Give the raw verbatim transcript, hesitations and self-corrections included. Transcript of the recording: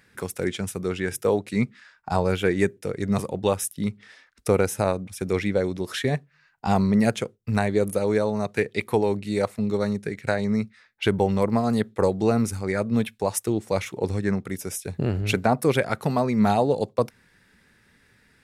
Kostaričan sa dožije stovky, ale že je to jedna z oblastí, ktoré sa dožívajú dlhšie. A mňa čo najviac zaujalo na tej ekológii a fungovaní tej krajiny, že bol normálne problém zhliadnúť plastovú fľašu odhodenú pri ceste. Mm-hmm. Že na to, že ako mali málo odpad